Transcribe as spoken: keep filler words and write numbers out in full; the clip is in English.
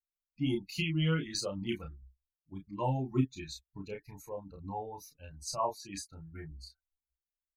The interior is uneven, with low ridges projecting from the north and southeastern rims.